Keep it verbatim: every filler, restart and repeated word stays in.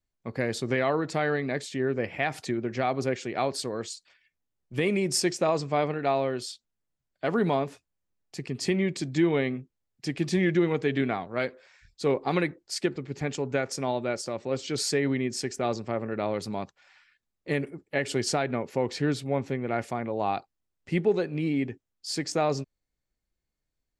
Okay, so they are retiring next year. They have to. Their job was actually outsourced. They need six thousand five hundred dollars every month to continue to doing to continue doing what they do now, right? So I'm going to skip the potential debts and all of that stuff. Let's just say we need six thousand five hundred dollars a month. And actually, side note, folks, here's one thing that I find a lot. People that need six thousand